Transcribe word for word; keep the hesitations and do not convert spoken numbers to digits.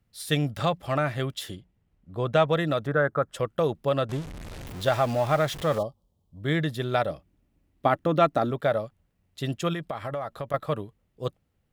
ସିଂଦ୍ଧଫଣା ହେଉଛି ଗୋଦାବରୀ ନଦୀର ଏକ ଛୋଟ ଉପନଦୀ ଯାହା ମହାରାଷ୍ଟ୍ରର ବୀଡ୍ ଜିଲ୍ଲାର ପାଟୋଦା ତାଲୁକାର ଚିଞ୍ଚୋଲି ପାହାଡ଼ ଆଖପାଖରୁ ଉତ୍ ।